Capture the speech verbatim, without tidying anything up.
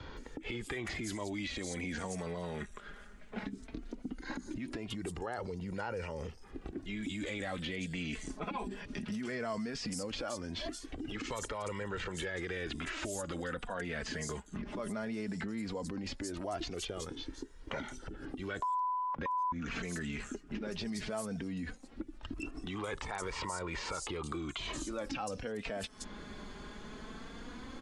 He thinks he's Moesha when he's home alone. You think you the brat when you not at home. You you ate out J D. Oh. You ate out Missy, no challenge. You fucked all the members from Jagged Edge before the Where the Party At single. You fucked ninety-eight degrees while Britney Spears watched, no challenge. You let that finger you. You let Jimmy Fallon do you. You let Tavis Smiley suck your gooch. You let Tyler Perry cash.